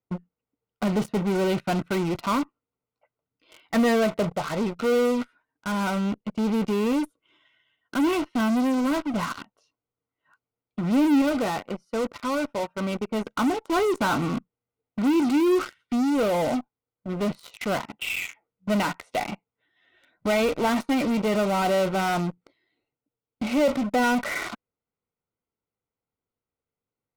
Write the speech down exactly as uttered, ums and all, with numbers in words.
uh, this would be really fun for Utah. And they're like the Body Groove um, D V Ds. And I found that I love that. Yin yoga is so powerful for me because I'm going to tell you something. We do feel the stretch the next day, right? Last night we did a lot of um, hip, back,